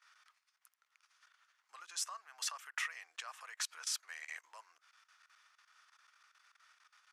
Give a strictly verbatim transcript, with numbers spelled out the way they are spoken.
बलूचिस्तान में मुसाफिर train Jafar express में बम